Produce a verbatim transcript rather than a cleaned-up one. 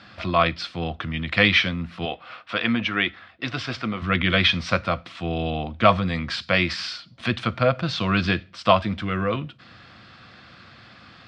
for lights, for communication, for, for imagery. Is the system of regulation set up for governing space fit for purpose, or is it starting to erode?